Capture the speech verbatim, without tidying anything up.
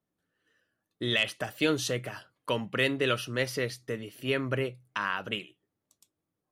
La estación seca comprende los meses de diciembre a abril.